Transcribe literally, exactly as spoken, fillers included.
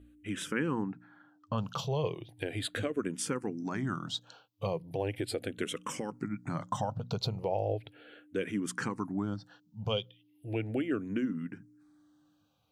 he's found unclothed. Now, he's covered in several layers of blankets. I think there's a carpet, uh, carpet that's involved that he was covered with. But when we are nude,